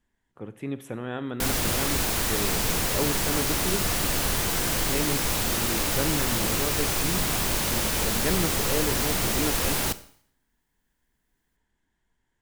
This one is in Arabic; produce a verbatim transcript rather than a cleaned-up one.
فكرتيني بثانوية عامة، إن أنا في ثانوية عامة كنت أول سنة دخلت. كانت بالنسبة لنا الموضوع ده جديد. كان جالنا سؤال، إن هو كان جالنا سؤال